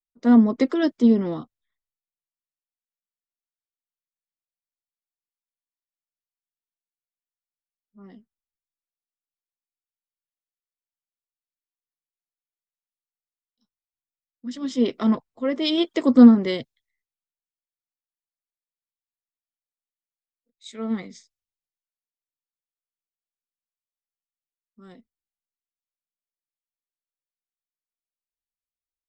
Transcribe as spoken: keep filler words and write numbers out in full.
ただ持ってくるっていうのは、はい。もしもし、あの、これでいいってことなんで、知らないです。はい。